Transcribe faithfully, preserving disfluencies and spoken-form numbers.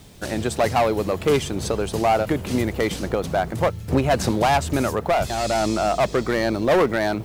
And just like Hollywood locations, so there's a lot of good communication that goes back and forth. We had some last minute requests out on uh, Upper Grand and Lower Grand.